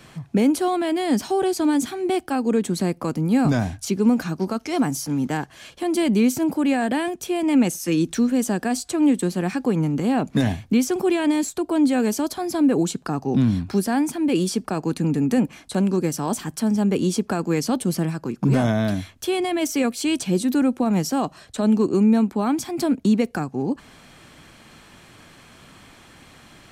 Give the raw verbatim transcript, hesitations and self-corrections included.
맨 처음에는 서울에서만 삼백 가구를 조사했거든요. 네. 지금은 가구가 꽤 많습니다. 현재 닐슨 코리아랑 티엔엠에스 이 두 회사가 시청률 조사를 하고 있는데요. 네. 닐슨 코리아는 수도권 지역에서 천삼백오십 가구, 음. 부산 삼백이십 가구 등등등 전국에서 사천삼백이십 가구에서 조사를 하고 있고요. 네. 티엔엠에스 역시 제주도를 포함해서 전국 읍면 포함 삼천이백 가구,